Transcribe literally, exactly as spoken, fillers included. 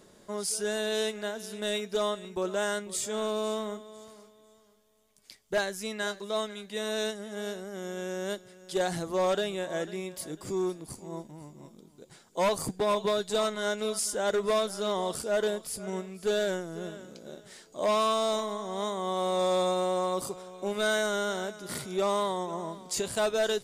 حسین از میدان بلند شد. بعضی نقلا میگه گهواره علی تکون خورد. آخ بابا جان هنوز سرباز آخرت مونده. آخ اومد خیام، چه خبر